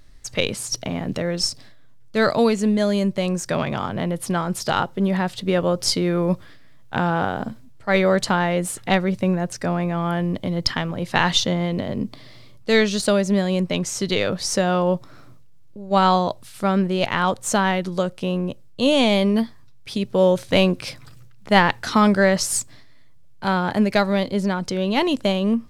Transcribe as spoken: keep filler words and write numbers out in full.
paced, and there's there are always a million things going on, and it's nonstop, and you have to be able to uh, prioritize everything that's going on in a timely fashion, and there's just always a million things to do. So while from the outside looking in, people think that Congress uh, and the government is not doing anything,